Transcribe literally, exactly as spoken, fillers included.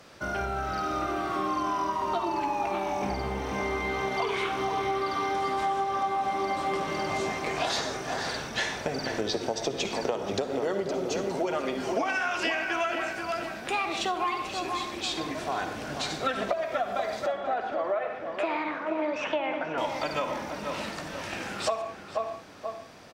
There's a foster. Don't you quit on me. Don't you hear me? Don't you quit on me. Where's the ambulance? Dad, is she all right? She'll be fine. Back up, back. Step past you, all right? Dad, I'm really scared. I know, I know, I know.